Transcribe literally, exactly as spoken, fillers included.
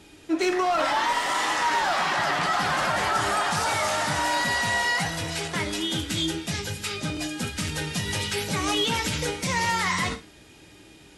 Timur.